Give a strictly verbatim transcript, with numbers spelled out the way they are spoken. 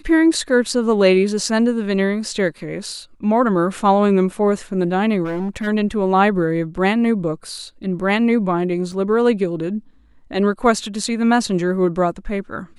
appearing skirts of the ladies ascended the veneering staircase. Mortimer, following them forth from the dining room, turned into a library of brand-new books, in brand-new bindings liberally gilded, and requested to see the messenger who had brought the paper.